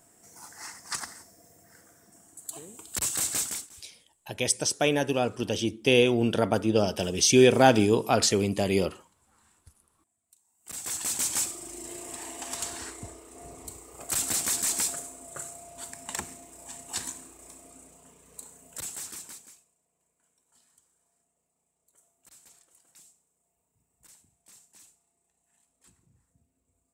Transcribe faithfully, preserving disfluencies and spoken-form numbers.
Aquest espai natural protegit té un repetidor de televisió i ràdio al seu interior.